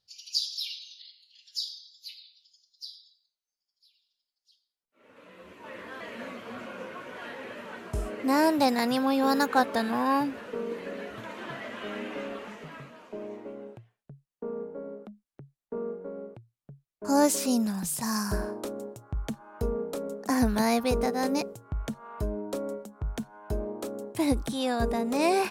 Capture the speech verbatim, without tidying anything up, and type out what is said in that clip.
なんで何も言わなかったの？星野さ、甘えべただね。不器用だね。